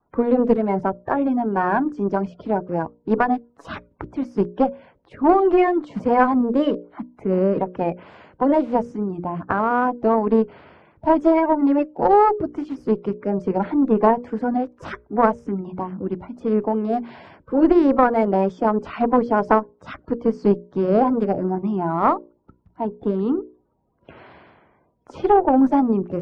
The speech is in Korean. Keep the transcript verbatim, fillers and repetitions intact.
볼륨 들으면서 떨리는 마음 진정시키려고요. 이번에 착 붙을 수 있게 좋은 기운 주세요 한디 하트 이렇게 보내주셨습니다. 아, 또 우리 팔칠일공님이 꼭 붙으실 수 있게끔 지금 한디가 두 손을 착 모았습니다. 우리 팔칠일공님 부디 이번에 내 시험 잘 보셔서 착 붙을 수 있게 한디가 응원해요. 화이팅! 칠오공사님께서